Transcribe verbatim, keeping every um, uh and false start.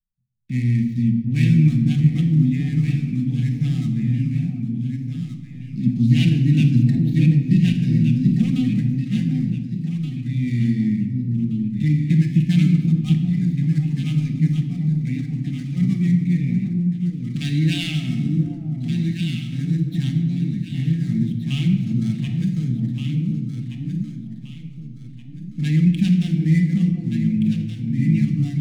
Eh, si pueden mandar un patrullero por esa avenida, y pues ya les di las descripciones. Fíjate, no, no, que, que me fijaran los zapatos, que yo me acordaba de qué zapatos traía, porque me acuerdo bien que traía, ¿cómo dicen ustedes? Chanda, a los pants, a la ropa esta de los pants, traía un chándal negro, traía un chándal negro,